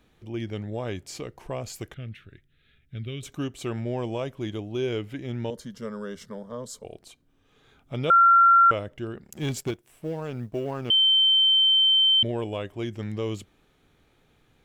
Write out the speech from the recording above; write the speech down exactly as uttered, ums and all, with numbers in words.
than whites across the country. And those groups are more likely to live in multi-generational households. Another factor is that foreign-born are more likely than those